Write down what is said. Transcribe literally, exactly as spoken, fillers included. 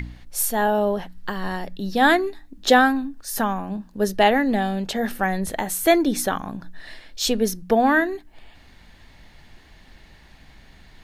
So, uh, Yun Jung Song was better known to her friends as Cindy Song. She was born